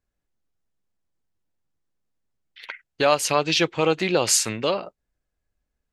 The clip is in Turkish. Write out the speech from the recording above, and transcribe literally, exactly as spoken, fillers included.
Ya sadece para değil aslında.